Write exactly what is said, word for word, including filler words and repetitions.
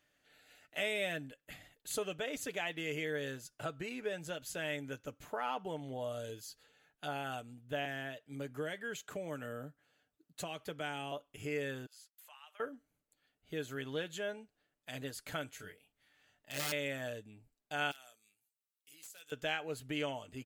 And so the basic idea here is Khabib ends up saying that the problem was um, that McGregor's corner talked about his father, his religion, and his country. And um, he said that that was beyond. He